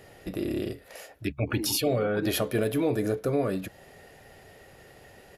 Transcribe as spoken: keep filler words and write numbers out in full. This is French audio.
des, des compétitions, euh, des championnats du monde, exactement. Et du